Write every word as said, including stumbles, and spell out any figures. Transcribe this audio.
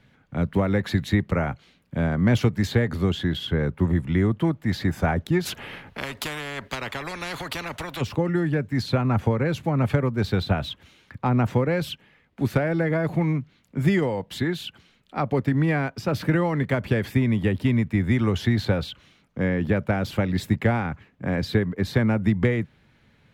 του Αλέξη Τσίπρα μέσω της έκδοσης του βιβλίου του, της Ιθάκης. Και παρακαλώ να έχω και ένα πρώτο σχόλιο για τις αναφορές που αναφέρονται σε εσάς. Αναφορές που θα έλεγα έχουν δύο όψεις. Από τη μία σας χρεώνει κάποια ευθύνη για εκείνη τη δήλωσή σας ε, για τα ασφαλιστικά ε, σε, σε ένα debate